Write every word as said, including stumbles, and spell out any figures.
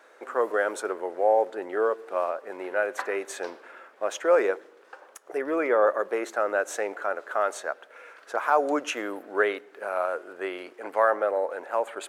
Programs that have evolved in Europe, uh, in the United States, and Australia, they really are, are based on that same kind of concept. So how would you rate uh, the environmental and health response